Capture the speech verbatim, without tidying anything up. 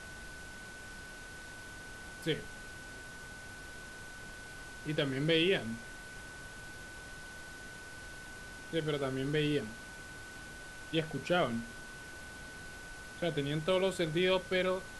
Sí. Y también veían. Sí, pero también veían. Y escuchaban. O sea, tenían todos los sentidos, pero